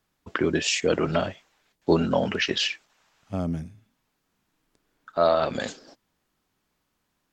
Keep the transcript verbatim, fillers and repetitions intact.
plus au-dessus, Adonai, au nom de Jésus. Amen. Amen.